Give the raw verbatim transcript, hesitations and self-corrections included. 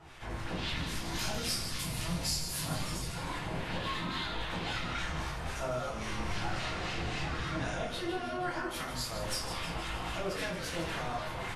I actually don't know where Hamtramck's fights. I was kind of still caught.